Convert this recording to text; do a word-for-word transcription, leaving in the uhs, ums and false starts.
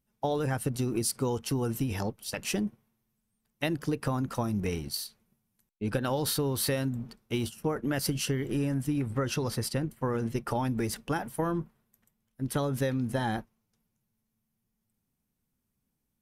all you have to do is go to the help section and click on Coinbase. You can also send a short message here in the virtual assistant for the Coinbase platform and tell them that